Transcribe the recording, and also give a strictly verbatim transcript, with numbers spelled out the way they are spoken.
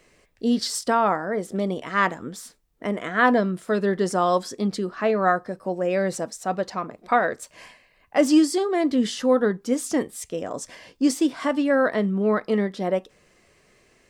Each star is many atoms. An atom further dissolves into hierarchical layers of subatomic parts. As you zoom into shorter distance scales, you see heavier and more energetic